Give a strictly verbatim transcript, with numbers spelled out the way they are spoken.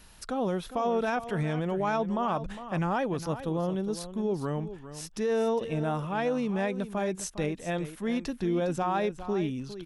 Scholars followed after him in a wild mob, and I was left alone in the schoolroom, still in a highly magnified state and free to do as I pleased.